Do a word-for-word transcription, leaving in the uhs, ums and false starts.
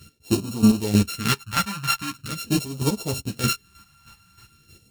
Für unsere Modernität, darin besteht unsere Kosten.